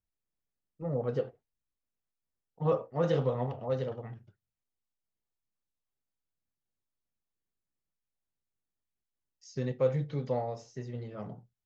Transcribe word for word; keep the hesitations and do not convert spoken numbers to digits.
Non, on va dire, on va, on va dire brun, on va dire brun. Ce n'est pas du tout dans ces univers-là.